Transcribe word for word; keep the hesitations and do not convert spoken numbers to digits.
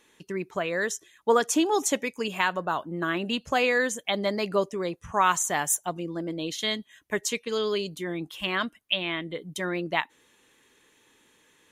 three players. Well, a team will typically have about ninety players, and then they go through a process of elimination, particularly during camp and during that